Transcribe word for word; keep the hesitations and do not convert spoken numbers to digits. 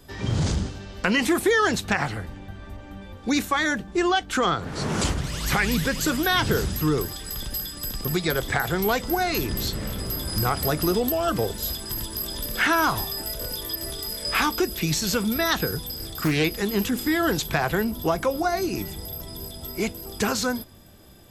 An interference pattern. We fired electrons, tiny bits of matter through. But we get a pattern like waves, not like little marbles. How? How could pieces of matter create an interference pattern like a wave? It doesn't